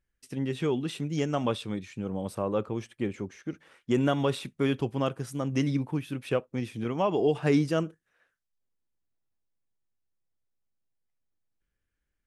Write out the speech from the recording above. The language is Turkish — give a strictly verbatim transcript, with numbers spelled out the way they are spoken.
Değiştirince şey oldu. Şimdi yeniden başlamayı düşünüyorum ama sağlığa kavuştuk geri çok şükür. Yeniden başlayıp böyle topun arkasından deli gibi koşturup şey yapmayı düşünüyorum abi. O heyecan